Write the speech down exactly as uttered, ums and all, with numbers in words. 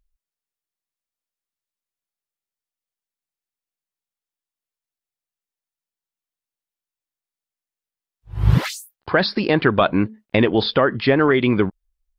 Press the Enter button and it will start generating the